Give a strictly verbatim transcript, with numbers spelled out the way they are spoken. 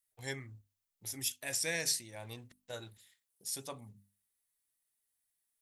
مهم بس مش اساسي. يعني انت ال- السيت اب